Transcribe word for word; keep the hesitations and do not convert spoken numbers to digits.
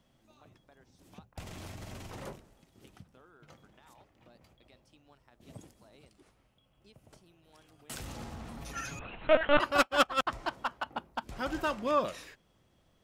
much better spot. Take third for now, but again, Team One have yet to play, and if Team One wins, how did that work?